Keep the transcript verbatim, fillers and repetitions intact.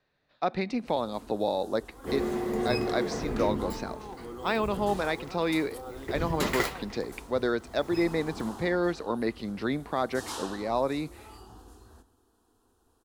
A painting falling off the wall, like, it, I've, I've seen it all go south. I own a home, and I can tell you, I know how much work it can take. Whether it's everyday maintenance and repairs or making dream projects a reality,